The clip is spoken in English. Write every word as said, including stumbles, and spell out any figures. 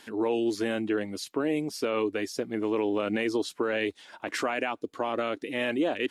It rolls in during the spring, so they sent me the little uh, nasal spray. I tried out the product, and yeah, it